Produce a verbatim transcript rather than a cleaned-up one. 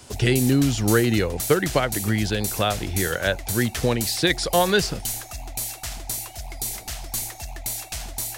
K News Radio, thirty-five degrees and cloudy here at three twenty-six on this